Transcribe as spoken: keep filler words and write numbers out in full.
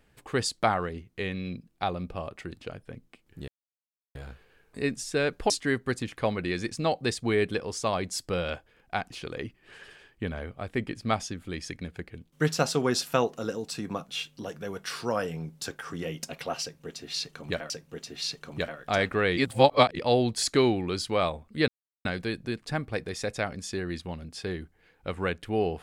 Chris Barry in Alan Partridge, I think. Yeah. Yeah. It's a uh, history of British comedy is it's not this weird little side spur, actually. You know, I think it's massively significant. Britas always felt a little too much like they were trying to create a classic British sitcom yep. character. British sitcom yep, character. I agree. It's old school as well. You know, the, the template they set out in series one and two of Red Dwarf